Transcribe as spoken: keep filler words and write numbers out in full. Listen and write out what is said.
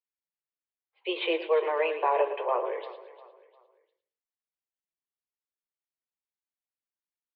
Species were marine bottom dwellers.